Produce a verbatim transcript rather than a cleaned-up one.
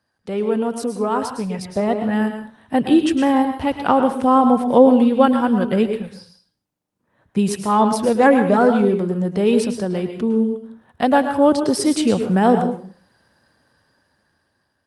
They were not so grasping as bad men, and each man pegged out a farm of only one hundred acres. These farms were very valuable in the days of the late boom, and are called the City of Melbourne.